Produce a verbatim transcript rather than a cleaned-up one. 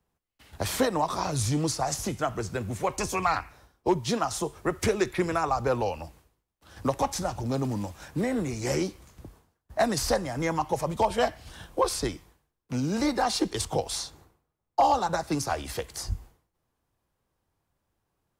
I feel no aka assume say sit na president before tesona o gina so repeal the criminal labor law no. No kotina ko ngano mu no. Ne ne yei any senior near Makofa because yeah, what say leadership is cause. All other things are effect.